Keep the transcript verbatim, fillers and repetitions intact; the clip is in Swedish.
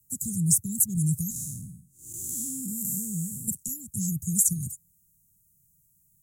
ethical and responsible manufacturing without the high price tag.